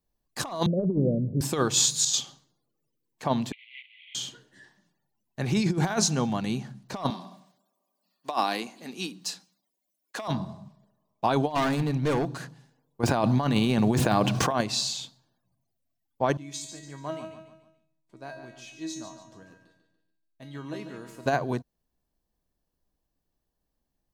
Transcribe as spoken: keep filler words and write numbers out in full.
Come, everyone who thirsts, come to me. And he who has no money, come, buy and eat. Come, buy wine and milk without money and without price. Why do you spend your money for that which is not bread, and your labor for that which